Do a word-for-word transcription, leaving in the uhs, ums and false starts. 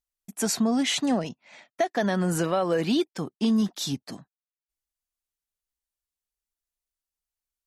с малышней. Так она называла Риту и Никиту.